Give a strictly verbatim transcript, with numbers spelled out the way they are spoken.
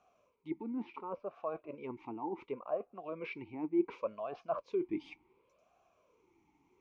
Die Bundesstraße folgt in ihrem Verlauf dem alten römischen Heerweg von Neuss nach Zülpich.